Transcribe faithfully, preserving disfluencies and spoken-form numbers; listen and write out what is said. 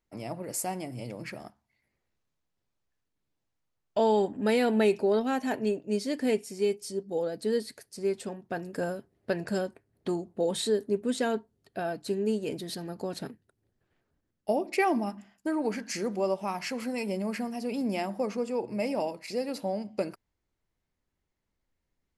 年或者三年的研究生。哦，没有，美国的话，它你你是可以直接直博的，就是直接从本科本科读博士，你不需要呃经历研究生的过程。哦，这样吗？那如果是直博的话，是不是那个研究生他就一年，或者说就没有，直接就从本科